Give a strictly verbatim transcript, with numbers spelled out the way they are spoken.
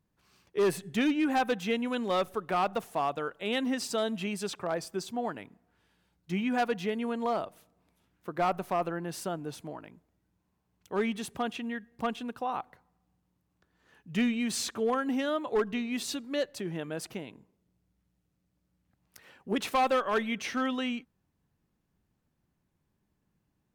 is, do you have a genuine love for God the Father and His Son, Jesus Christ, this morning? Do you have a genuine love for God the Father and His Son this morning? Or are you just punching your punching the clock? Do you scorn Him or do you submit to Him as King? Which father are you truly